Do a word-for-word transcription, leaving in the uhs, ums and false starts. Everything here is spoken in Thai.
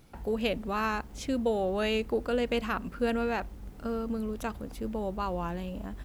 กูเห็นว่าชื่อโบเว้ยกูก็เลยไปถามเพื่อนว่าแบบเออมึงรู้จักคนชื่อโบเปล่าวะอะไรเงี้ย